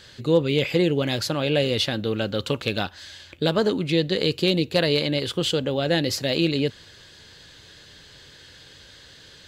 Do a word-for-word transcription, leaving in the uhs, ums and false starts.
goobaya xiriir wanaagsan oo ay la yeeshaan dawladda Turkiga labada ujeedo ee keeni karaya inay isku soo dhawaadaan Israa'iil iyo